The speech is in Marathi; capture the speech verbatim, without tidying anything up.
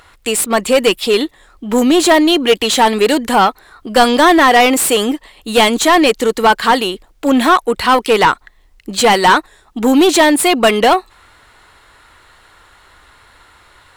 तीस मध्ये देखील भूमिजांनी ब्रिटिशांविरुद्ध गंगा नारायण सिंग यांच्या नेतृत्वाखाली पुन्हा उठाव केला, ज्याला भूमिजांचे बंड